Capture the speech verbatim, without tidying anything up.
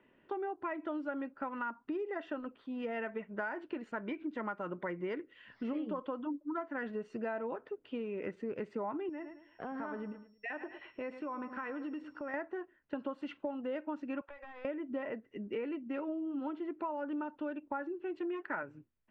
Então, meu pai, então, os amigos ficavam na pilha, achando que era verdade, que ele sabia que tinha matado o pai dele. Juntou Sim. todo mundo atrás desse garoto, que esse, esse homem, né? Ficava de Aham. bicicleta. Esse homem caiu de bicicleta, tentou se esconder, conseguiram pegar ele. de- Ele deu um monte de paulada e matou ele quase em frente à minha casa.